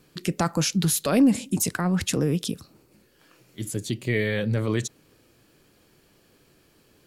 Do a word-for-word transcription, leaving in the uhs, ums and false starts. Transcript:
також достойних і цікавих чоловіків. І це тільки невеличкі